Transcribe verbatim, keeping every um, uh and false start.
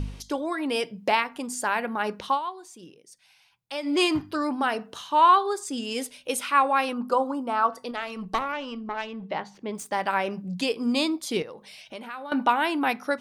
storing it back inside of my policies. And then through my policies is how I am going out and I am buying my investments that I'm getting into, and how I'm buying my crypto